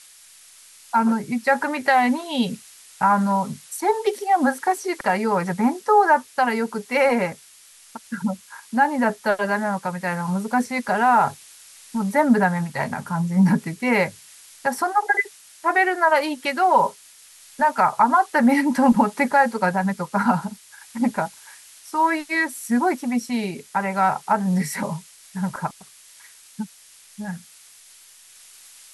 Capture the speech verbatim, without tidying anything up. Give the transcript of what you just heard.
あの、癒着みたいに、あの、線引きが難しいから、要は、じゃあ弁当だったらよくて、何だったらダメなのかみたいなのが難しいから、もう全部ダメみたいな感じになってて、だからその場で食べるならいいけど、なんか余った弁当持って帰るとかダメとか、なんか、そういうすごい厳しいあれがあるんですよ。なんか、うん